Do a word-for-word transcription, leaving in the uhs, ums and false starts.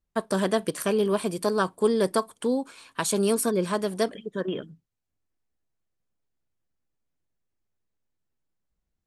حاطة هدف بتخلي الواحد يطلع كل طاقته عشان يوصل للهدف ده بأي طريقة.